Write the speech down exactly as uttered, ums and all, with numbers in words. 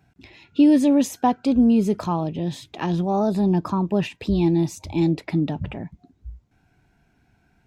He was a respected musicologist as well as an accomplished pianist and conductor.